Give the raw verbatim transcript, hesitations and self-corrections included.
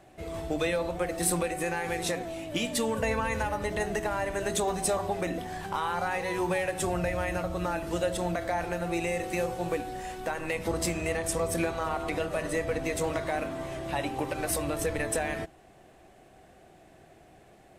ഉപയോഗപ്പെടുത്തി സുപരിചിതനായ മനുഷ്യൻ ഈ ചൂണ്ടയുമായി നടന്നിട്ട് എന്ത് കാര്യമെന്ന് ചോദിച്ചവർക്ക് മുമ്പിൽ ആറായിരം രൂപയുടെ ചൂണ്ടയുമായി നടക്കുന്ന അത്ഭുത ചൂണ്ടക്കാരൻ എന്ന് വിലയിരുത്തിയവർക്ക് മുമ്പിൽ തന്നെ കുറിച്ച് ഇന്ത്യൻ എക്സ്പ്രസിൽ എന്ന ആർട്ടിക്കിൾ പരിചയപ്പെടുത്തിയ ചൂണ്ടക്കാരൻ ഹരിക്കുട്ടന്റെ സ്വന്തം സെബിനച്ചായൻ.